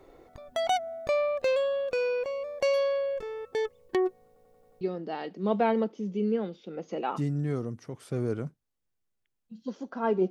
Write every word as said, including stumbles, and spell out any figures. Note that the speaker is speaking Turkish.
Gönderdi. Mabel Matiz dinliyor musun mesela? Dinliyorum, çok severim. Yusuf'u kaybettim.